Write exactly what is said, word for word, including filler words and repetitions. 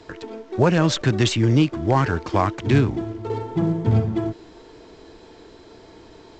What else could this unique water clock do?